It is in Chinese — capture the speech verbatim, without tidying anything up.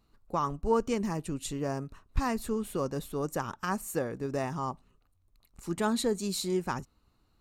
广播电台主持人，派出所的所长 Arthur， 对不对哈？服装设计师、发